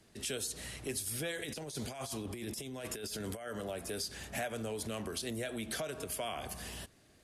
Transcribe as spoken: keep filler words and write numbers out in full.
It's just, it's very, it's almost impossible to beat a team like this or an environment like this having those numbers, and yet we cut it to five.